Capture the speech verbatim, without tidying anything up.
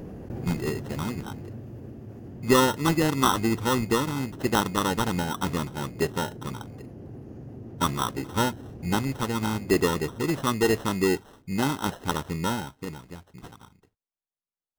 بی‌اعتنایند؟ یا مگر معبودهایی دارند که در برابر ما از آنها دفاع کنند؟ آن معبودها نمی‌توانند به داد خودشان برسند و نه از طرف ما حمایت می‌شوند.